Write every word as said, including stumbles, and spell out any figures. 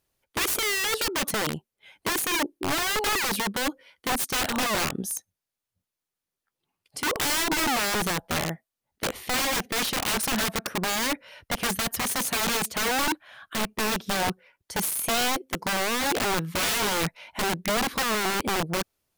They seem miserable to me. They seem way more miserable than stay-at-home moms. To all the moms out there that feel like they should also have a career because that's what society is telling them, I beg you to see the glory and the valor and the beautiful women in the world